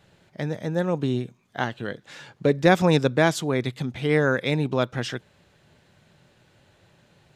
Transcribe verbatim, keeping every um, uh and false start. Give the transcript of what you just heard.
and, and then it'll be accurate. But definitely the best way to compare any blood pressure